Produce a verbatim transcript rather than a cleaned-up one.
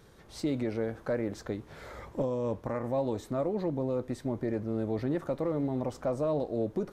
В Сегеже, в Карельской, прорвалось наружу, было письмо, передано его жене, в котором он рассказал о пытках,